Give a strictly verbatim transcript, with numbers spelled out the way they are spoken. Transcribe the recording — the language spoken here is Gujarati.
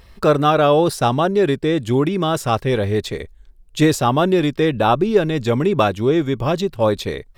કરનારાઓ સામાન્ય રીતે જોડીમાં સાથે રહે છે, જે સામાન્ય રીતે ડાબી અને જમણી બાજુએ વિભાજિત હોય છે.